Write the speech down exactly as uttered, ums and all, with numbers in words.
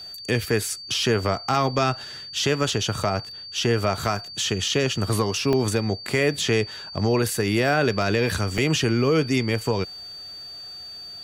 אפס שבע ארבע שבע שש אחת שבע אחת שש שש. נחזור שוב, זה מוקד שאמור לסייע לבעלי רכבים שלא יודעים איפה